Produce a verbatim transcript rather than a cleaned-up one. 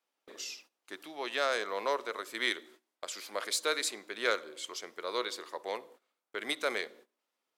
que tuvo ya el honor de recibir a sus majestades imperiales, los emperadores del Japón, permítame